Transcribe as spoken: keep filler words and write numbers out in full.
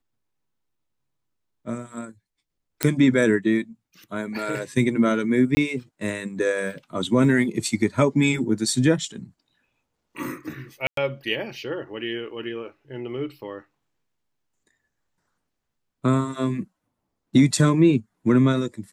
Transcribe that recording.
Uh, couldn't be better, dude. I'm uh, thinking about a movie, and uh, I was wondering if you could help me with a suggestion. Uh, yeah, sure. What are you What are you in the mood for? Um, you tell me. What am I looking